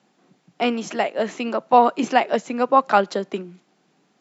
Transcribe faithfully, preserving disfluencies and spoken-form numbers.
and it's like a singapore it's like a singapore culture thing